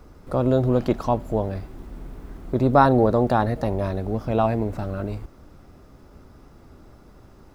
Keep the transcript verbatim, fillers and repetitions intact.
ก็เรื่องธุรกิจครอบครัวไงคือที่บ้านกูต้องการให้แต่งงานเนี่ยกูก็เคยเล่าให้มึงฟังแล้วนี่